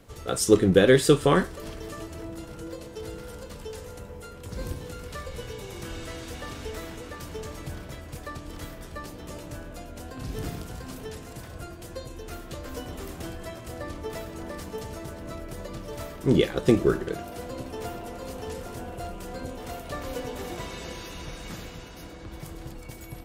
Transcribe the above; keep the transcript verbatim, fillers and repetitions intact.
That's looking better so far. Yeah, I think we're good.